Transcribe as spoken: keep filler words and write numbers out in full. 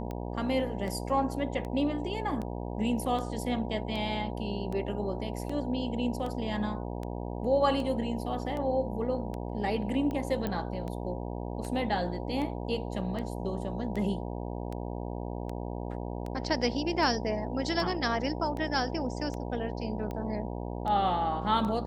हमें रेस्टोरेंट्स में चटनी मिलती है ना, ग्रीन सॉस जिसे हम कहते हैं कि वेटर को बोलते हैं एक्सक्यूज मी ग्रीन सॉस ले आना, वो वाली जो ग्रीन सॉस है वो वो लोग लाइट ग्रीन कैसे बनाते हैं उसको, उसमें डाल देते हैं एक चम्मच दो चम्मच दही। अच्छा दही भी डालते हैं, मुझे लगा हाँ नारियल पाउडर डालते हैं उससे उसका कलर चेंज होता है। आ, हाँ बहुत